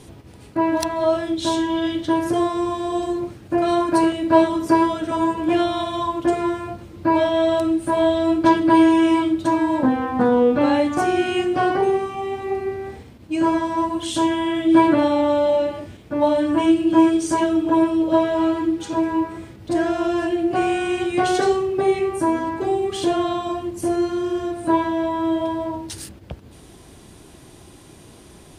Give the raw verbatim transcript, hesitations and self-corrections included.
万世之宗，高举宝座荣耀中，万方之民众，后拜金的功，有史以来，万灵一相蒙恩宠，真理与生命自共生自发。